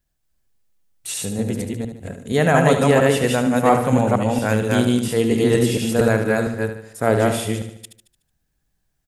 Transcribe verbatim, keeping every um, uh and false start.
İşte ne bileyim. Yine ama diğer şeyden farkım olmuş. Yani bir şeyle iletişimdeler de sadece